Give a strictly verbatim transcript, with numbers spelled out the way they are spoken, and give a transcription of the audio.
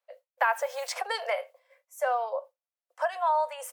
that's a huge commitment. So putting all these